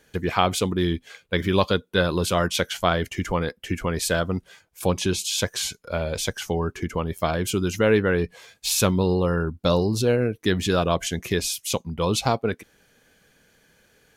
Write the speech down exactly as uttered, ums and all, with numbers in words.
If you have somebody, like if you look at uh, Lazard six five, two twenty, two twenty-seven, Funchess six four, two twenty-five. So there's very, very similar builds there. It gives you that option in case something does happen.